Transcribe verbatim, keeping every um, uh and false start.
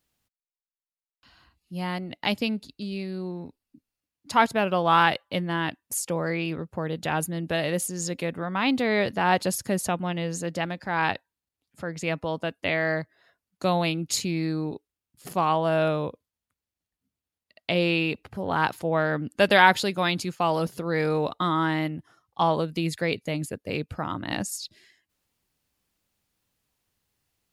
Yeah, and I think you talked about it a lot in that story reported, Jasmine, but this is a good reminder that just because someone is a Democrat, for example, that they're going to follow a platform, that they're actually going to follow through on all of these great things that they promised.